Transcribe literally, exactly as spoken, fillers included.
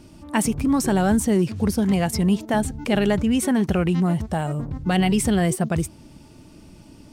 Asistimos al avance de discursos negacionistas que relativizan el terrorismo de Estado, banalizan la desaparición